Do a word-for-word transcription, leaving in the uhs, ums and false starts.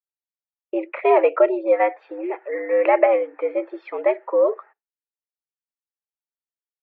Il crée avec Olivier Vatine le label des éditions Delcourt.